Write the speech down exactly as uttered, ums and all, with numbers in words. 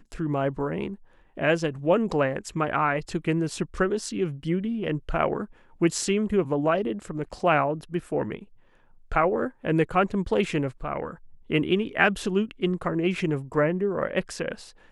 through my brain, as at one glance my eye took in the supremacy of beauty and power which seemed to have alighted from the clouds before me. Power and the contemplation of power, in any absolute incarnation of grandeur or excess,